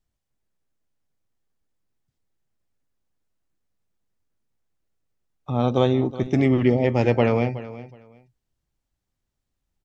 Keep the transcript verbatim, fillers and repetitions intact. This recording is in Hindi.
हाँ तो भाई, वो कितनी वीडियो है भरे पड़े हुए हैं।